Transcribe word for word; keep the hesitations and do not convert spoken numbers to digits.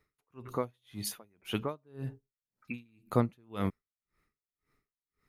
w krótkości swoje przygody i kończyłem